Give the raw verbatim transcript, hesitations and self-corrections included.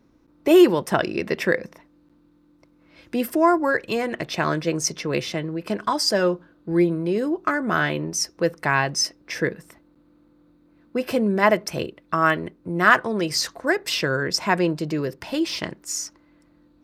They will tell you the truth. Before we're in a challenging situation, we can also renew our minds with God's truth. We can meditate on not only scriptures having to do with patience,